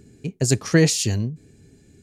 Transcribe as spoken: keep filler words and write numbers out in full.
as a Christian